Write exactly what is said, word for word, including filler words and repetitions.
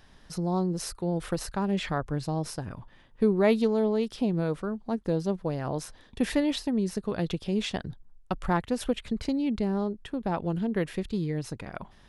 along the school for Scottish harpers also, who regularly came over, like those of Wales, to finish their musical education, a practice which continued down to about one hundred fifty years ago.